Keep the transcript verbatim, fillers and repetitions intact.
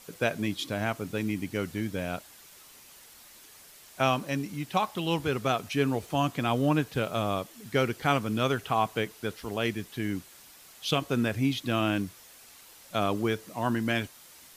that that needs to happen, they need to go do that. Um, and you talked a little bit about General Funk, and I wanted to uh, go to kind of another topic that's related to something that he's done uh, with Army Man-